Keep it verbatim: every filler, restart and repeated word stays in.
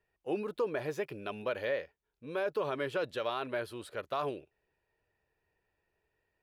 عمر تو محض ایک نمبر ہے۔ میں تو ہمیشہ جوان محسوس کرتا ہوں۔